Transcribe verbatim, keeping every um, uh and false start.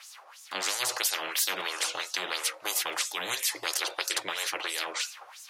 Els homes caçaven cérvols, antílops, buífons, conills i altres petits mamífers i aus.